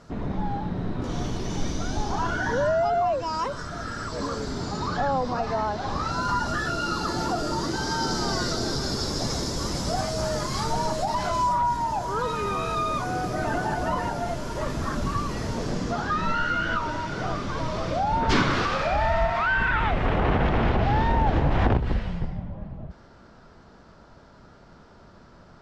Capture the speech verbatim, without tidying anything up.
Oh my gosh. Oh my gosh.